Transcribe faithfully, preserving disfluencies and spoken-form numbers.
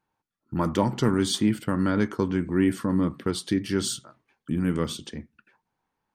My daughter received her medical degree from a prestigious university.